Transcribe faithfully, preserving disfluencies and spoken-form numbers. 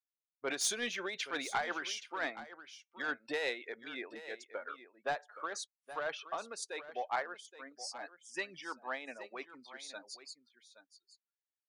But as soon as you reach but for the Irish Spring, Irish Spring, your day immediately your day gets better. Immediately that gets crisp, better. fresh, that crisp, unmistakable fresh, Irish Spring scent zings your brain and awakens your, brain your, senses. And awakens your senses.